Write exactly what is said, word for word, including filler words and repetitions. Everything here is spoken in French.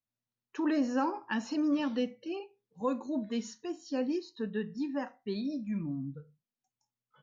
Tous les ans, un séminaire d'été regroupe des spécialistes de divers pays du monde.